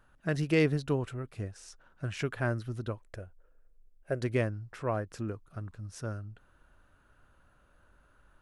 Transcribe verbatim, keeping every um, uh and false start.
and he gave his daughter a kiss and shook hands with the doctor, and again tried to look unconcerned.